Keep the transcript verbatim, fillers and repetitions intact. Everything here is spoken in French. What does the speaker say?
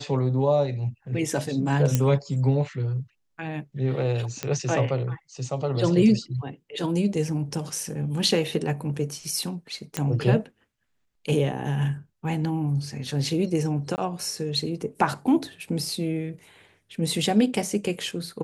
sur le doigt et donc euh, Oui, ça fait mal, t'as le ça. doigt qui gonfle. Ouais, Mais ouais, c'est là, c'est sympa, ouais. le- c'est sympa le J'en ai basket eu, aussi. ouais, j'en ai eu des entorses. Moi, j'avais fait de la compétition, j'étais en Ok. club. Et euh, ouais, non, c'est- j'ai j'ai eu des entorses. J'ai eu des... Par contre, je me suis, je me suis jamais cassé quelque chose.